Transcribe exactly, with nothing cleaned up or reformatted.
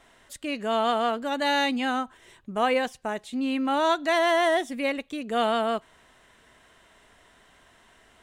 gadania, bo ja spać nie mogę z wielkiego.